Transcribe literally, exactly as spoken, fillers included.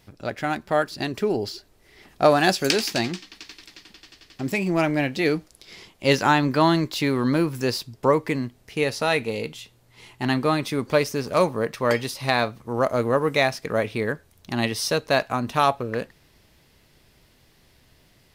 electronic parts, and tools. Oh, and as for this thing, I'm thinking what I'm going to do is I'm going to remove this broken P S I gauge, and I'm going to replace this over it to where I just have a rubber gasket right here, and I just set that on top of it.